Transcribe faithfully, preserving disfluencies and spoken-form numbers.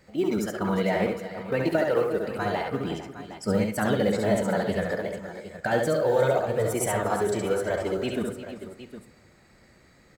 तीन दिवसात कमवलेले आहेत twenty five crore fifty five lakh rupees. सो हे चांगलं कलेक्शन आहे असं मला लगेच हरकत नाही. कालचं ओव्हरऑल ऑक्युपन्सी सॅम बहादूरची दिवसभरातली होती फिफ्टी